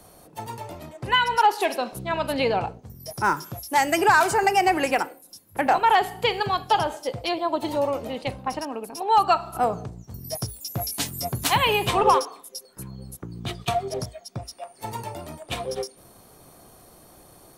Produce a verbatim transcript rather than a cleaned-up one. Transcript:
എന്നാ അമ്മ റെസ്റ്റ് എടുത്തോ, ഞാൻ മൊത്തം ചെയ്തോളാം. ആ എന്തെങ്കിലും ആവശ്യം ഉണ്ടെങ്കിൽ എന്നെ വിളിക്കണം കേട്ടോ. അമ്മ റെസ്റ്റ്, ഇന്ന് മൊത്തം റെസ്റ്റ്. അയ്യോ ഞാൻ കൊച്ചിന് ചോറ് ഭക്ഷണം കൊടുക്കണം. അമ്മ നോക്കോ. ഓ ഏ സ്കൂൾ പോവാം.